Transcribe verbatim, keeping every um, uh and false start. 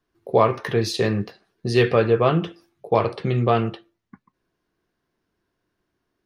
Quart creixent, gepa a llevant, quart minvant.